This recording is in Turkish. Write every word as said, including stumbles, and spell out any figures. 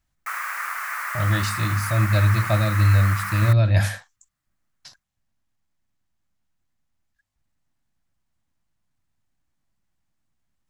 Kanka işte insan derdi kadar dinlermiş diyorlar ya.